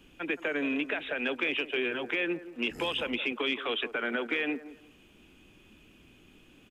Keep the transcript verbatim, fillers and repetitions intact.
De estar en mi casa en Neuquén, yo soy de Neuquén, mi esposa, mis cinco hijos están en Neuquén.